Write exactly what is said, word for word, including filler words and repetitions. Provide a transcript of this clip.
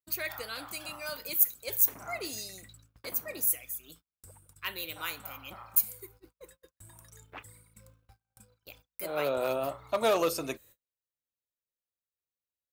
Trek that I'm thinking of, it's it's pretty it's pretty sexy. I mean, in my opinion. Yeah, goodbye. Uh, I'm gonna listen to